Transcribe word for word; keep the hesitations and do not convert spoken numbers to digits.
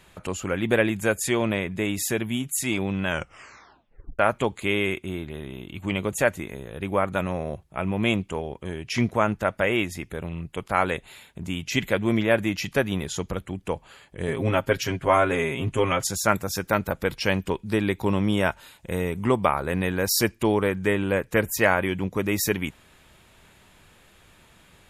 sulla liberalizzazione dei servizi, un trattato che eh, i cui negoziati eh, riguardano al momento eh, cinquanta paesi per un totale di circa due miliardi di cittadini e soprattutto eh, una percentuale intorno al sessanta settanta per cento dell'economia eh, globale nel settore del terziario e dunque dei servizi.